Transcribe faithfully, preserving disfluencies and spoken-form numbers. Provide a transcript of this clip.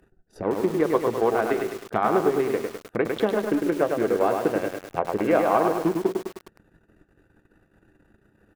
South India பக்கம் போனாலே கால வேளையில பிரெஞ்சான ஃபில்டர் காஃபியோட வாசனை அப்படியே ஆழ தூக்கும்.